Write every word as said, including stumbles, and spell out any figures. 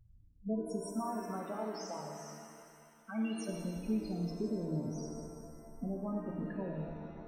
But it's as small as my daughter's size. I need something three times bigger than this, and I want it to be cold.